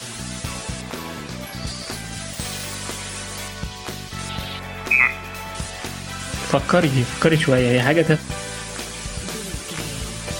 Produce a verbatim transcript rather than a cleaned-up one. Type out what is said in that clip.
فكري فكري شوية، هي حاجة تافهة.